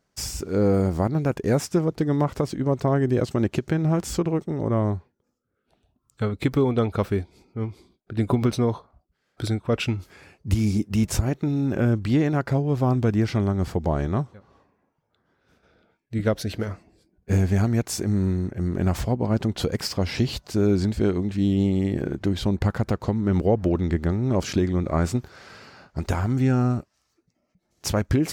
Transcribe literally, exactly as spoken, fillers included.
Das, äh, war dann das erste, was du gemacht hast über Tage, dir erstmal eine Kippe in den Hals zu drücken, oder? Ja, Kippe und dann Kaffee. Ja. Mit den Kumpels noch. Bisschen quatschen. Die, die Zeiten äh, Bier in der Kaue waren bei dir schon lange vorbei, ne? Ja. Die gab's nicht mehr. Äh, wir haben jetzt im, im, in der Vorbereitung zur Extraschicht äh, sind wir irgendwie durch so ein paar Katakomben im Rohrboden gegangen, auf Schlegel und Eisen. Und da haben wir zwei Pilz